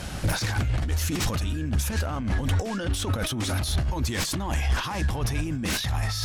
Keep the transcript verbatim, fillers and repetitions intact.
Das kann mit viel Protein, fettarm und ohne Zuckerzusatz. Und jetzt neu, High Protein Milchreis.